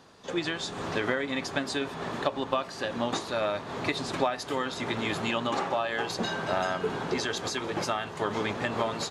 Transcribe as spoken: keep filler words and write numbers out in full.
Tweezers. They're very inexpensive, a couple of bucks at most uh, kitchen supply stores. You can use needle nose pliers. Um, these are specifically designed for moving pin bones.